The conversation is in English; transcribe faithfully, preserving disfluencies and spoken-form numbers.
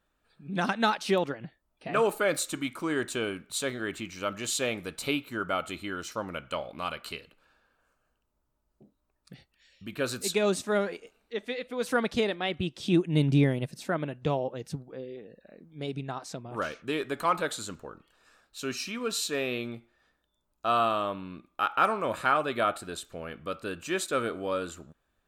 Not not children. Okay. No offense, to be clear to second grade teachers, I'm just saying the take you're about to hear is from an adult, not a kid. Because it's... It goes from... If it, if it was from a kid, it might be cute and endearing. If it's from an adult, it's uh, maybe not so much. Right. The the context is important. So she was saying... Um, I, I don't know how they got to this point, but the gist of it was